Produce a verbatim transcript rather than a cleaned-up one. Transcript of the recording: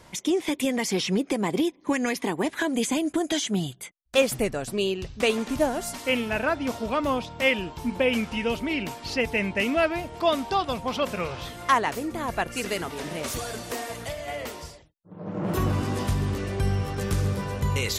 quince tiendas Schmidt de Madrid o en nuestra web homedesign punto schmidt. Este dos mil veintidós... En la radio jugamos el veintidós mil setenta y nueve con todos vosotros. A la venta a partir de noviembre. Es...